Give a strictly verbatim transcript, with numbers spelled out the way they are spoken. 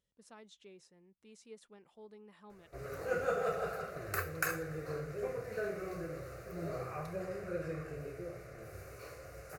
Besides Jason, Theseus went holding the helmet.